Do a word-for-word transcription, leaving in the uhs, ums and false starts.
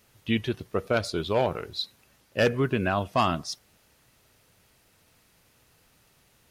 Due to the professor's orders, Edward and Alphonse